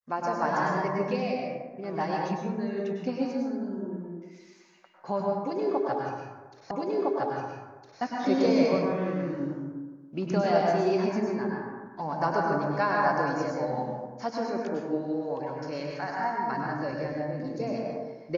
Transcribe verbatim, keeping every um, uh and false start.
맞아, 맞아. 근데 그게 그냥 나의 기분을 좋게 해주는 것뿐인 것 같아. 뿐인 것 같아. 딱히 그거를 믿어야지 하지는 않아. 어, 나도 보니까, 나도 이제 뭐, 사주를 보고, 이렇게 사- 사람 만나서 얘기하면 이게